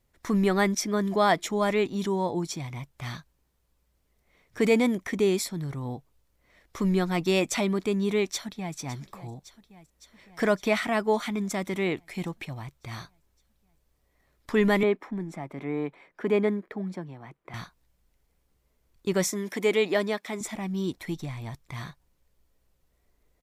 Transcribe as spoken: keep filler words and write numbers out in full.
분명한 증언과 조화를 이루어 오지 않았다. 그대는 그대의 손으로 분명하게 잘못된 일을 처리하지 않고 그렇게 하라고 하는 자들을 괴롭혀왔다. 불만을 품은 자들을 그대는 동정해왔다. 이것은 그대를 연약한 사람이 되게 하였다.